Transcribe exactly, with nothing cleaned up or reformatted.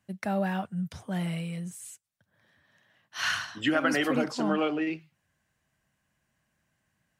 to go out and play is. Did you have a neighborhood cool. similarly?